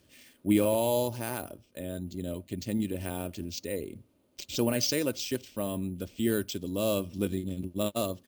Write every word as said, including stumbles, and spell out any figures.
we all have and, you know, continue to have to this day. So when I say let's shift from the fear to the love, living in love,